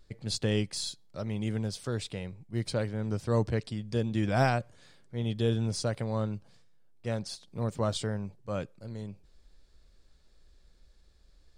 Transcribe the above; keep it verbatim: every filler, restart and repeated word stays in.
make mistakes. I mean, even his first game, we expected him to throw a pick. He didn't do that. I mean, he did in the second one against Northwestern, but, I mean,